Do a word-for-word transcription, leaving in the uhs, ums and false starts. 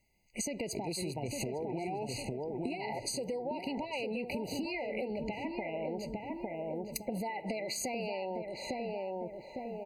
Because it gets back this is before it went off? Yeah, so they're walking by and you can hear in the background that they're saying,